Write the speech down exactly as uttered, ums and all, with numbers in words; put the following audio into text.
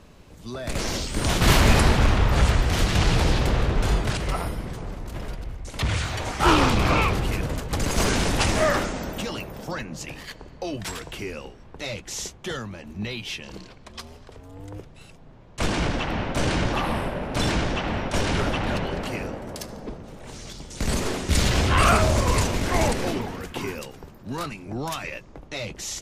Flesh. Killing frenzy. Overkill. Extermination. Double kill. Overkill. Running riot. Extermination.